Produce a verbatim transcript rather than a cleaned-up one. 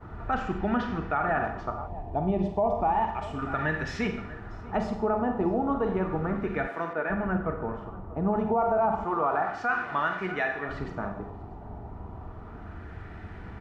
Ma su come sfruttare Alexa, la mia risposta è assolutamente sì. È sicuramente uno degli argomenti che affronteremo nel percorso e non riguarderà solo Alexa, ma anche gli altri assistenti.